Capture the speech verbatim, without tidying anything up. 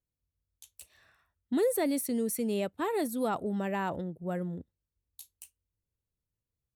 Munzali Sunusi ne ya fara zuwa Umara a unguwarmu.